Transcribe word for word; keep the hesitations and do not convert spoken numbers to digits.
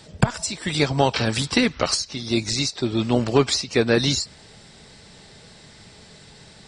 particulièrement invité parce qu'il existe de nombreux psychanalystes